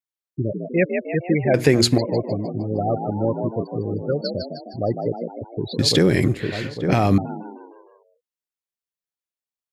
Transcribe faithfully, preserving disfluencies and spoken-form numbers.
If, if we had things more open and allowed for more people to really build stuff like what it's doing, um,